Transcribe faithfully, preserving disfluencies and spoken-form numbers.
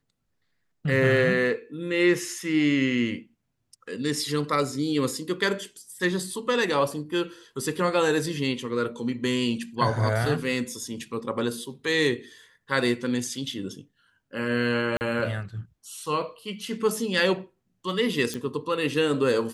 Uhum. É, nesse nesse jantarzinho, assim, que eu quero que tipo, seja super legal, assim, porque eu, eu sei que é uma galera exigente, uma galera que come bem, tipo, al- altos Aham. eventos, assim, tipo, eu trabalho super careta nesse sentido, assim. É, Entendo. só que, tipo assim, aí eu planejei, assim, o que eu tô planejando é, eu